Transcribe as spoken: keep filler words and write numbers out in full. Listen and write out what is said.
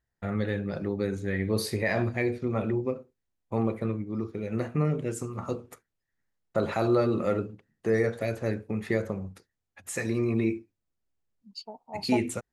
أعمل المقلوبة إزاي؟ بص، هي أهم حاجة في المقلوبة، هما كانوا بيقولوا كده إن إحنا لازم نحط في الحلة الأرضية بتاعتها يكون فيها طماطم. هتسأليني ليه؟ عشان عشان أكيد صح.